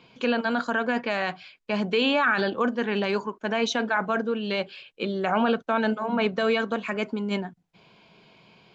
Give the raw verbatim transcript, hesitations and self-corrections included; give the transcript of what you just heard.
مشكلة ان انا اخرجها ك... كهدية على الاوردر اللي هيخرج، فده هيشجع برضو ال- العملاء بتوعنا ان هم يبداوا ياخدوا الحاجات مننا.